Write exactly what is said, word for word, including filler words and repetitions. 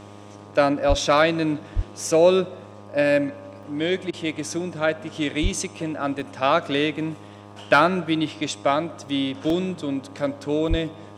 dann erscheinen soll, ähm, mögliche gesundheitliche Risiken an den Tag legen, dann bin ich gespannt, wie Bund und Kantone